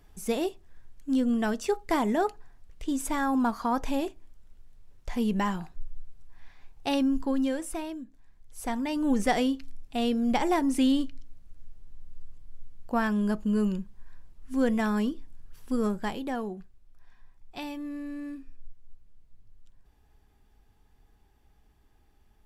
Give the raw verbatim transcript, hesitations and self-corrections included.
Dễ, nhưng nói trước cả lớp thì sao mà khó thế? Thầy bảo, em cố nhớ xem, sáng nay ngủ dậy em đã làm gì? Quang ngập ngừng, vừa nói vừa gãi đầu. Em...